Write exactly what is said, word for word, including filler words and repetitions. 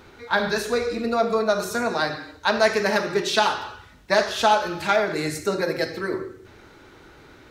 I'm this way, even though I'm going down the center line, I'm not going to have a good shot. That shot entirely is still going to get through.